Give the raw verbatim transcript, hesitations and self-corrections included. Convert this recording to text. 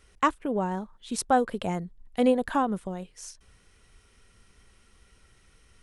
After a while, she spoke again, and in a calmer voice.